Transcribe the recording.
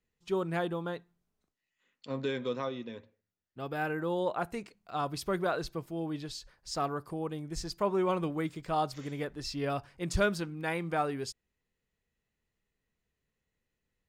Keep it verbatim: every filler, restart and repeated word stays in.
Jordan, how you doing, mate? I'm doing good. How are you doing? Not bad at all. I think uh, we spoke about this before we just started recording. This is probably one of the weaker cards we're going to get this year in terms of name value.